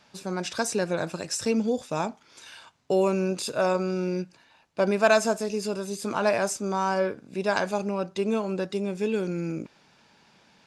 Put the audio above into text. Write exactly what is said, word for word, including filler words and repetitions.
weil mein Stresslevel einfach extrem hoch war. Und, ähm, bei mir war das tatsächlich so, dass ich zum allerersten Mal wieder einfach nur Dinge um der Dinge willen